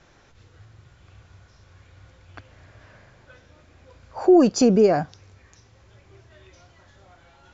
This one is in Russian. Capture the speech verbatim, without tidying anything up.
хуй тебе